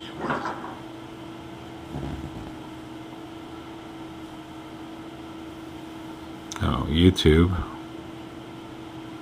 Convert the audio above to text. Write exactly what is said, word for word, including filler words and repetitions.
Oh, YouTube.